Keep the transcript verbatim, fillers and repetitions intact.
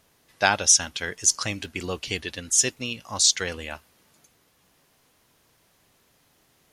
Data Centre is claimed to be located in Sydney, Australia.